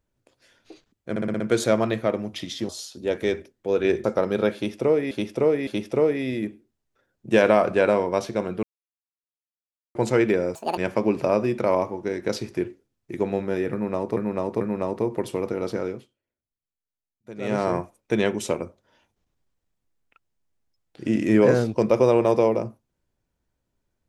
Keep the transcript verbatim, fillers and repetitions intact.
Em- Empecé a manejar muchísimos, ya que podría sacar mi registro y registro y registro y ya era, ya era básicamente una responsabilidad. Tenía facultad y trabajo que, que asistir. Y como me dieron un auto, en un auto, en un auto, por suerte, gracias a Dios, Claro, sí. tenía, tenía que usar. ¿Y, y vos? Eh, ¿Contás con algún auto ahora?